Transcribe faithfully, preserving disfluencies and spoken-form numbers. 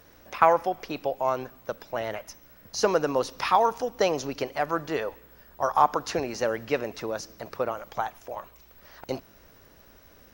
powerful people on the planet. Some of the most powerful things we can ever do are opportunities that are given to us and put on a platform. And